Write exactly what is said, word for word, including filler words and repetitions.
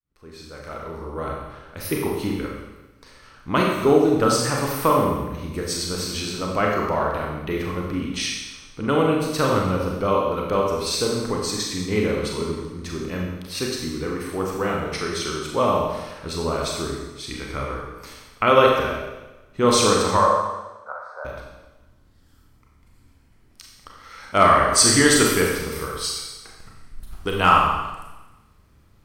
places that got overrun. I think we'll keep him. Mike Golden doesn't have a phone. He gets his messages in a biker bar down in Daytona Beach. But no one had to tell him that, the belt, that a belt of seven point six two NATO is loaded into an M sixty with every fourth round a tracer as well as the last three. See the cover. I like that. He also writes a hard. Alright, so here's the fifth to the first. The Nam.